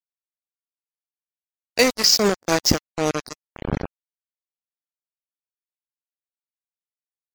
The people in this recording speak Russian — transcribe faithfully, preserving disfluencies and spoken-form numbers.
Эдисон утратил города.